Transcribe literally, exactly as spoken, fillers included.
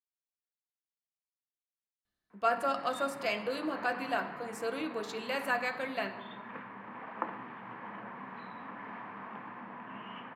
उपाचो असो स्टँडूय म्हाका दिला खंयसरूय बशिल्ल्या जाग्या कडल्यान.